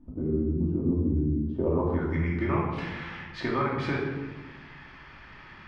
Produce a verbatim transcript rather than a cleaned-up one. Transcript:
περιορισμού σε ολόκληρη, σε ολόκληρη την Ήπειρο. Σχεδόν έπεισε